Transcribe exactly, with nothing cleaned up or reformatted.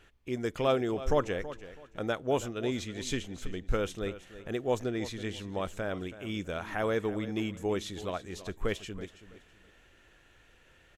in the colonial project, and that wasn't an easy decision for me personally, and it wasn't an easy decision for my family either. However, we need voices like this to question the,